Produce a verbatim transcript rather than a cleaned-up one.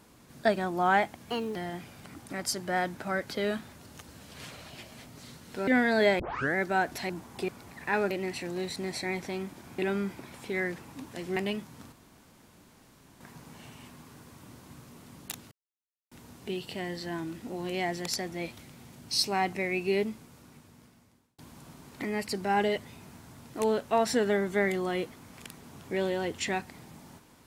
like a lot, and uh, that's a bad part too. But you don't really like care about type get tightness or looseness or anything. Get them if you're like mending, because um, well, yeah, as I said, they slide very good, and that's about it. Also, they're a very light, really light truck.